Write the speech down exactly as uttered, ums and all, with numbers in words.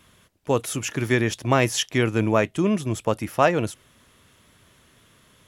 Pode subscrever este Mais Esquerda no iTunes, no Spotify ou na